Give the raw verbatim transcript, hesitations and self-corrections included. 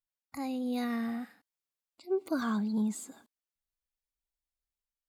哎呀，真不好意思。